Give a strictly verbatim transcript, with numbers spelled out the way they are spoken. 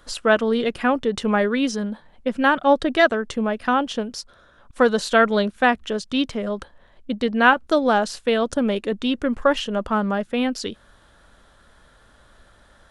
readily accounted to my reason, if not altogether to my conscience, for the startling fact just detailed, it did not the less fail to make a deep impression upon my fancy.